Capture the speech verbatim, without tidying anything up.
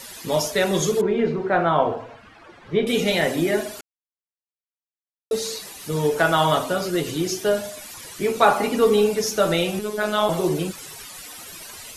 Nós temos o Luiz do canal Vida Engenharia, do canal Natanzo Legista, e o Patrick Domingues também do canal Domingues.